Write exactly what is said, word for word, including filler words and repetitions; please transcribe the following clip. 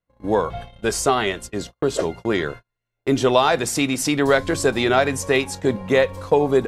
work. The science is crystal clear. In July, the C D C director said the United States could get COVID